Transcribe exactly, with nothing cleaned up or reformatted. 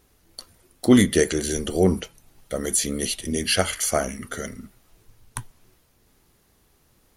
Gullydeckel sind rund, damit sie nicht in den Schacht fallen können.